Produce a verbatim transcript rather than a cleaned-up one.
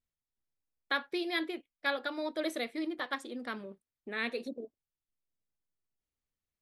Tapi ini nanti kalau kamu tulis review ini tak kasihin kamu. Nah, kayak gitu.